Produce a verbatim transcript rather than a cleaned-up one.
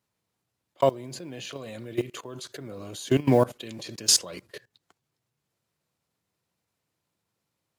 Pauline's initial amity towards Camillo soon morphed into dislike.